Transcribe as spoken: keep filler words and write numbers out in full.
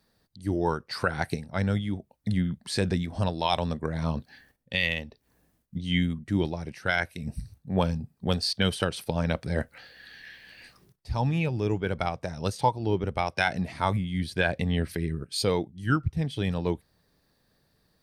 your tracking? I know you you said that you hunt a lot on the ground and you do a lot of tracking when when the snow starts flying up there. Tell me a little bit about that. Let's talk a little bit about that and how you use that in your favor. So you're potentially in a location